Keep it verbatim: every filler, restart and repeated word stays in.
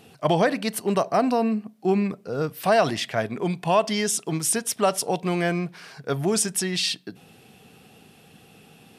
Aber heute geht es unter anderem um äh, Feierlichkeiten, um Partys, um Sitzplatzordnungen. Äh, wo sitze ich?